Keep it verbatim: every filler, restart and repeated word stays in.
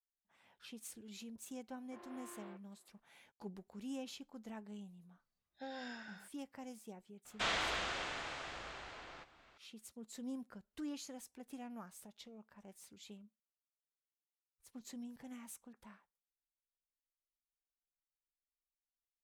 și îți slujim ție, Doamne Dumnezeul nostru, cu bucurie și cu dragă inimă, în fiecare zi a vieții noastre. Și îți mulțumim că Tu ești răsplătirea noastră a celor care îți slujim. Îți mulțumim că ne-ai ascultat.